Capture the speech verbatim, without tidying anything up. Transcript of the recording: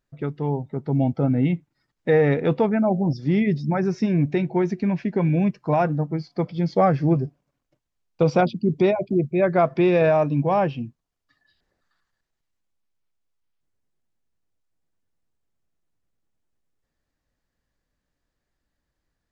que eu tô, que eu tô montando aí. É, eu tô vendo alguns vídeos, mas assim, tem coisa que não fica muito claro, então por isso que eu tô pedindo sua ajuda. Então você acha que P- que P H P é a linguagem?